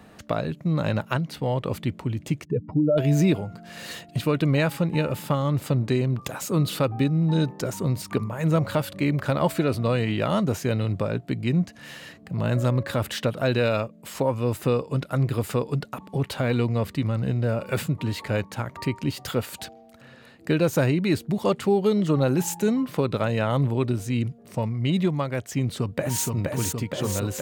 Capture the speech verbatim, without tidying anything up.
Spalten eine Antwort auf die Politik der Polarisierung. Ich wollte mehr von ihr erfahren, von dem, das uns verbindet, das uns gemeinsam Kraft geben kann, auch für das neue Jahr, das ja nun bald beginnt. Gemeinsame Kraft statt all der Vorwürfe und Angriffe und Aburteilungen, auf die man in der Öffentlichkeit tagtäglich trifft. Gilda Sahibi ist Buchautorin, Journalistin. Vor drei Jahren wurde sie vom Medium-Magazin zur besten Politikjournalistin